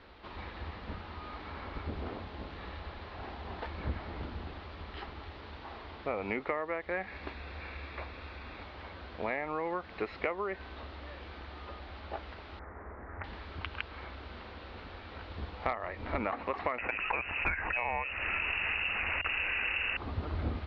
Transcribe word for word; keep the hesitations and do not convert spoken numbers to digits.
Is that a new car back there? Land Rover Discovery? Alright, enough. Let's find